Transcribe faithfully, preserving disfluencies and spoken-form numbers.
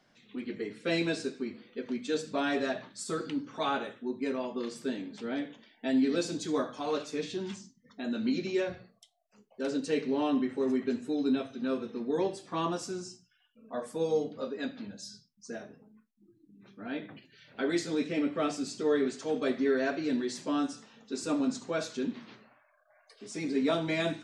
We can be famous if we if we just buy that certain product, we'll get all those things, right? And you listen to our politicians and the media, it doesn't take long before we've been fooled enough to know that the world's promises are full of emptiness, sadly, right? I recently came across this story. It was told by Dear Abby in response to someone's question. It seems a young man